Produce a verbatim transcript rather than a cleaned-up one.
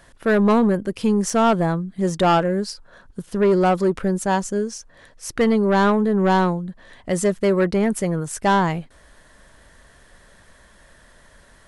For a moment the king saw them, his daughters, the three lovely princesses, spinning round and round as if they were dancing in the sky.